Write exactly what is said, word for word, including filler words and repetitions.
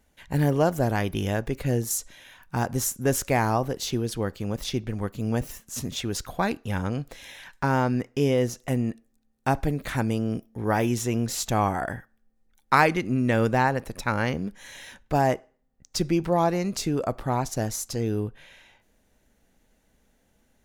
And I love that idea because uh, this this gal that she was working with, she'd been working with since she was quite young, um, is an up-and-coming rising star. I didn't know that at the time, but to be brought into a process to